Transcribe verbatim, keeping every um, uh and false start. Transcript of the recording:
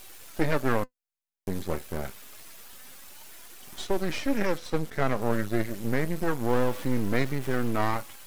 They have their own things like that. So they should have some kind of organization. Maybe they're royalty, maybe they're not.